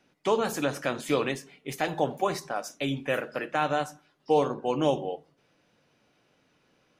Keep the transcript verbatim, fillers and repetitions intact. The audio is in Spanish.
Todas las canciones están compuestas e interpretadas por Bonobo.